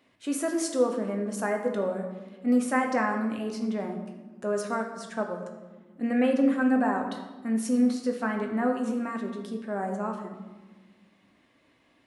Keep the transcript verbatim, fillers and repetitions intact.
She set a stool for him beside the door, and he sat down and ate and drank, though his heart was troubled. And the maiden hung about, and seemed to find it no easy matter to keep her eyes off him.